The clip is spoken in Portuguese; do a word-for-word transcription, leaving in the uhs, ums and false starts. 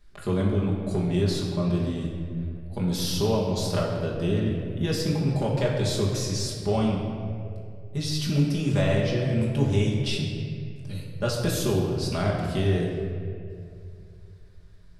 Porque eu lembro no começo, quando ele começou a mostrar a vida dele, e assim como qualquer pessoa que se expõe, existe muita inveja e muito hate Sim. das pessoas, né? Porque